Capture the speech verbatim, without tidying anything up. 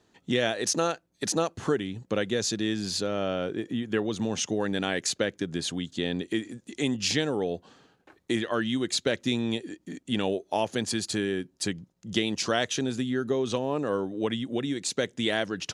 Yeah, it's not it's not pretty, but I guess it is. Uh, it, there was more scoring than I expected this weekend. It, in general, it, are you expecting, you know, offenses to to gain traction as the year goes on, or what do you what do you expect the average